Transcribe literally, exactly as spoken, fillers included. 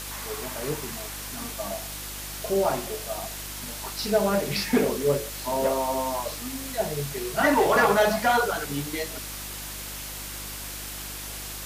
なんかよくもなんか怖いとか口が悪いみたいなのを言われて、ああそうじゃねえけど、でも俺同じ関西の人間